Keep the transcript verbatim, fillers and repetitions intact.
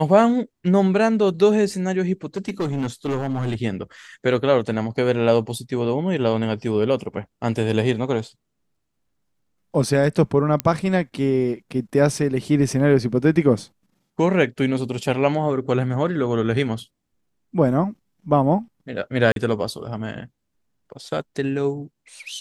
Nos van nombrando dos escenarios hipotéticos y nosotros los vamos eligiendo. Pero claro, tenemos que ver el lado positivo de uno y el lado negativo del otro, pues, antes de elegir, ¿no crees? O sea, esto es por una página que, que te hace elegir escenarios hipotéticos. Correcto, y nosotros charlamos a ver cuál es mejor y luego lo elegimos. Bueno, vamos. Mira, mira, ahí te lo paso, déjame pasártelo.